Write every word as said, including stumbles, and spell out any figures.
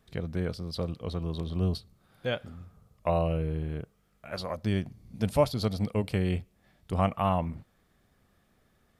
sker der det, og så, så, og så ledes og så ledes. Ja. Og øh, altså, det, den første, så er det sådan, okay, du har en arm,